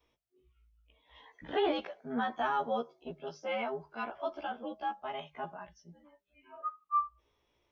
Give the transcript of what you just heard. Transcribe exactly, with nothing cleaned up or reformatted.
Riddick mata a Bot y procede a buscar otra ruta para escaparse.